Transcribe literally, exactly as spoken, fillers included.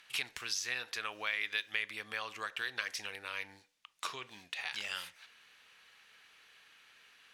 can present in a way that maybe a male director in nineteen ninety-nine couldn't have. Yeah.